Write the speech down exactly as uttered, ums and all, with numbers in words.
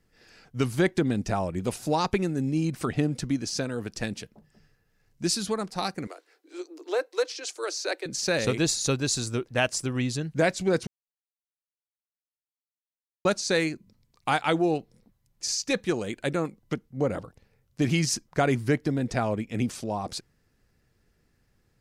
The victim mentality, the flopping and the need for him to be the center of attention. This is what I'm talking about. Let, let's just for a second say. So this, so this is the, that's the reason? That's, that's, let's say, I, I will stipulate, I don't, but whatever, that he's got a victim mentality and he flops.